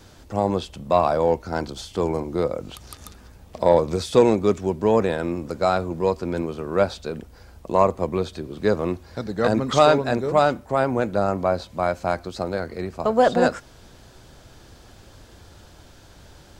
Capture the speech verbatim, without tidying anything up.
promised to buy all kinds of stolen goods. Oh, the stolen goods were brought in. The guy who brought them in was arrested. A lot of publicity was given. Had the government and crime, stolen and goods? crime crime went down by by a factor of something like eighty-five percent.